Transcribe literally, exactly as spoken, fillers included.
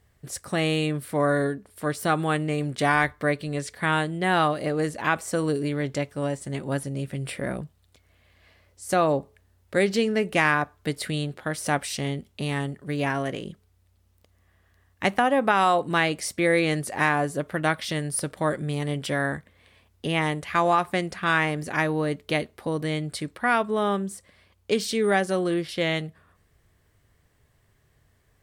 claim for for someone named Jack breaking his crown. No, it was absolutely ridiculous, and it wasn't even true. So, bridging the gap between perception and reality. I thought about my experience as a production support manager and how oftentimes I would get pulled into problems, issue resolution,